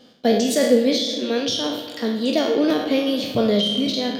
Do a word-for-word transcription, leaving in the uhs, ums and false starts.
Bei dieser gemischten Mannschaft kann jeder unabhängig von der Spielstärke